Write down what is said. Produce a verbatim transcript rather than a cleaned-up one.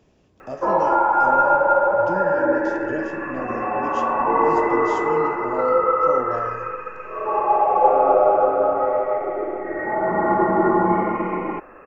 After that, I do my next graphic novel, which has been swirling around for a while.